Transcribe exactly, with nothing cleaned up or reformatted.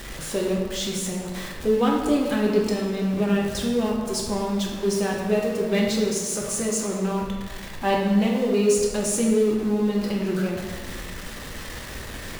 Philip, she said, the one thing I determined when I threw up the sponge was that whether the venture was a success or not, I'd never waste a single moment in regret.